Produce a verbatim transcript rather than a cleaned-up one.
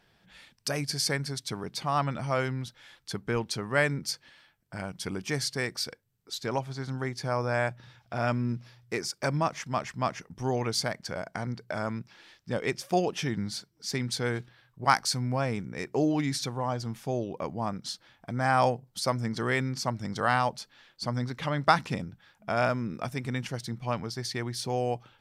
Data centers to retirement homes, to build to rent, uh, to logistics, still offices and retail there. Um, it's a much, much, much broader sector. And um, you know, its fortunes seem to wax and wane. It all used to rise and fall at once. And now some things are in, some things are out, some things are coming back in. Um, I think an interesting point was this year we saw